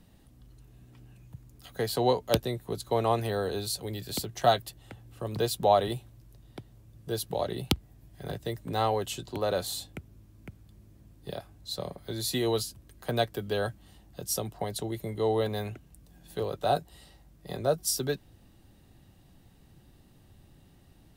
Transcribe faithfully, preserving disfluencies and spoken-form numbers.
Okay, so what I think what's going on here is we need to subtract from this body, this body, and I think now it should let us, yeah, so as you see, it was connected there at some point, so we can go in and fill at that, and that's a bit